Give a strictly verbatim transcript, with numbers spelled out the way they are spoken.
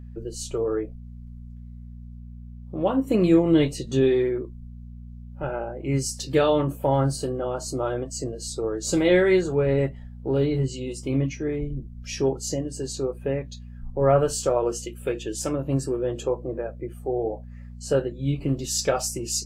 of the story. One thing you'll need to do uh, is to go and find some nice moments in the story, some areas where Lee has used imagery, short sentences to effect, or other stylistic features, some of the things that we've been talking about before, so that you can discuss this